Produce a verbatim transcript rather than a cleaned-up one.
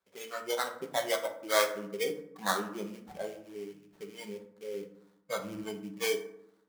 que no llegan necesarias actividades de interés, como habéis visto ahí que viene este dos mil veintitrés,